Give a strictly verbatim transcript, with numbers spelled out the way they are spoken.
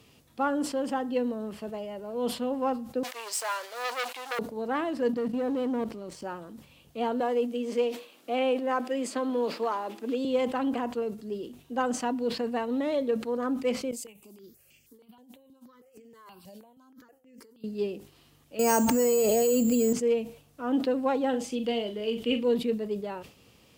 Pense à Dieu, mon frère, recevoir tous les ânes, aurais-tu le courage de violer notre sang? Et alors il disait, et il a pris son mouchoir, plié en quatre plis, dans sa bouche vermeille pour empêcher ses cris. Il est rentré le voisinage, l'on a entendu crier. Et après, il disait, en te voyant si belle et tes beaux yeux brillants,